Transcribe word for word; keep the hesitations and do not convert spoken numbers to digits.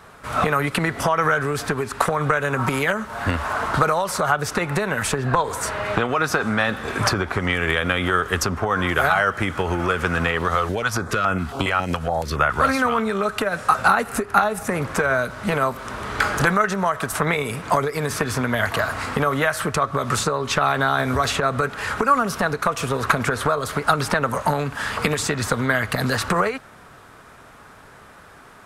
You know, you can be part of Red Rooster with cornbread and a beer, hmm. but also have a steak dinner, so it's both. Then what has it meant to the community? I know you're, it's important to you to yeah. hire people who live in the neighborhood. What has it done beyond the walls of that restaurant? Well, you know, when you look at, I, th I think that, you know, the emerging markets for me are the inner cities in America. You know, yes, we talk about Brazil, China, and Russia, but we don't understand the cultures of those countries as well as we understand of our own inner cities of America. And the aspiration